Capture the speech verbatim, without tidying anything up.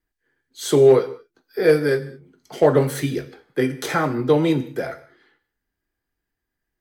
så eh, har de fel. Det kan de inte.